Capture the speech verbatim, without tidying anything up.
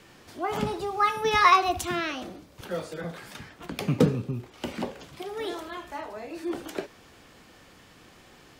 We're going to do one wheel at a time. Girl, sit down. No, not that way.